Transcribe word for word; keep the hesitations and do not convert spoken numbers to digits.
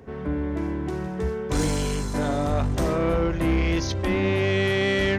Bring the Holy Spirit.